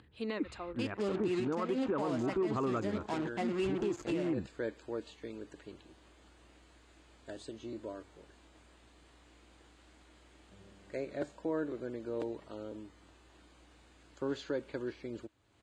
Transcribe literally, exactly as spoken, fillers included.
He never told me. It will be returning for a second season on Halloween this year. With fret fourth string with the pinky. That's a G bar chord. Okay, F chord, we're going to go um, first fret cover strings